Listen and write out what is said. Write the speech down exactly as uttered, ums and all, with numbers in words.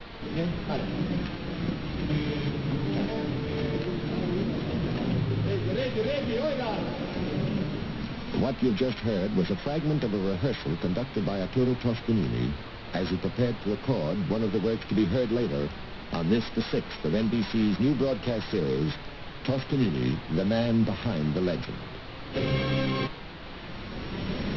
Okay, got it. What you've just heard was a fragment of a rehearsal conducted by Arturo Toscanini as he prepared to record one of the works to be heard later on this, the sixth of N B C's new broadcast series, Toscanini, the man behind the legend.